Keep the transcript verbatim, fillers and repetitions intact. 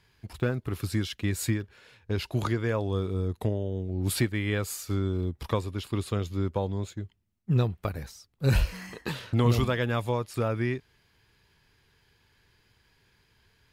importante para fazer esquecer a escorregadela uh, com o C D S uh, por causa das declarações de Paulo Núncio? Não me parece. Não ajuda Não. a ganhar votos a AD?